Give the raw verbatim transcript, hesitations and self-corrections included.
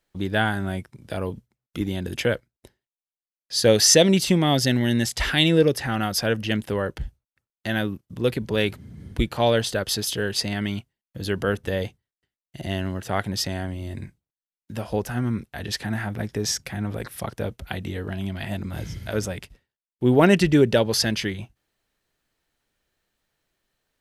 be that, and like that'll be the end of the trip. So seventy-two miles in, we're in this tiny little town outside of Jim Thorpe, and I look at Blake. We call her stepsister Sammy. It was her birthday, and we're talking to Sammy, and the whole time I'm, I just kind of have like this kind of like fucked up idea running in my head. I was like, we wanted to do a double century